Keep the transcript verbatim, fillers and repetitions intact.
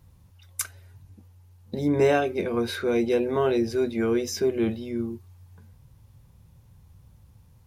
L'Imergue reçoit également les eaux du ruisseau le Liou.